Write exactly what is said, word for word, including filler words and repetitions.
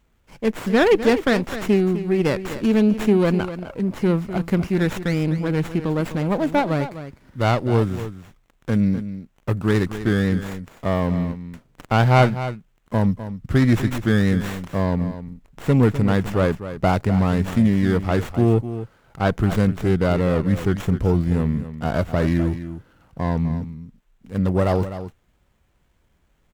It's very different to read it, even to an into a, a computer screen where there's people listening. What was that like? That was an a great experience. Um, I had um previous experience um similar to Night's Right back in my senior year of high school. I presented at a research symposium at F I U, um, and the, what I was